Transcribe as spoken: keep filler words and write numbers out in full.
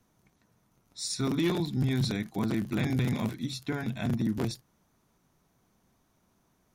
Salil's music was a blending of Eastern and the Western.